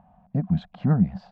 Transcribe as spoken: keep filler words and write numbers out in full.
It was curious.